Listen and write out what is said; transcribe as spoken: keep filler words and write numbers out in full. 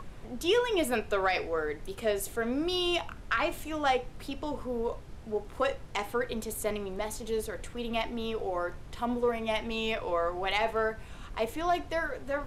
dealing isn't the right word, because for me, I feel like people who will put effort into sending me messages or tweeting at me or Tumblring at me or whatever, I feel like they're they're